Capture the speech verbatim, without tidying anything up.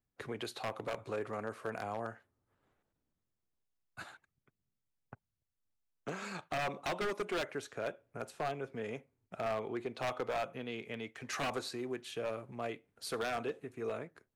Can we just talk about Blade Runner for an hour? um, I'll go with the director's cut. That's fine with me. Uh, we can talk about any any controversy which uh, might surround it, if you like.